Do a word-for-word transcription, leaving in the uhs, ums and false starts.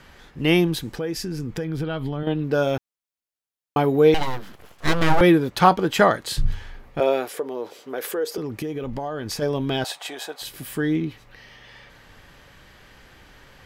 names and places and things that I've learned uh, my way on my way to the top of the charts uh, from a, my first little gig at a bar in Salem, Massachusetts for free.